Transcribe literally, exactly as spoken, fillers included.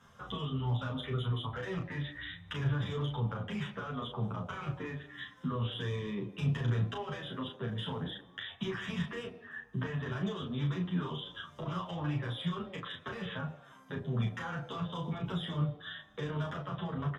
no sabemos quiénes son los oferentes, quiénes han sido los contratistas, los contratantes, los eh, interventores, los supervisores. Y existe desde el año dos mil veintidós una obligación expresa de publicar toda esta documentación en una plataforma